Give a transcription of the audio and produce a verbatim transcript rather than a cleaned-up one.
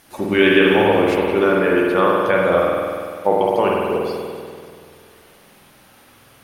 Courut également dans le championnat américain Can-Am, remportant une course.